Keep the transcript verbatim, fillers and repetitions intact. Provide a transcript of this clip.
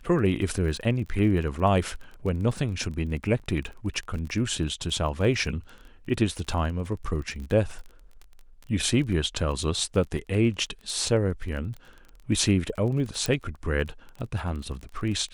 Truly, if there is any period of life when nothing should be neglected which conduces to salvation, it is the time of approaching death. Eusebius tells us that the aged Serapion received only the sacred bread at the hands of the priest.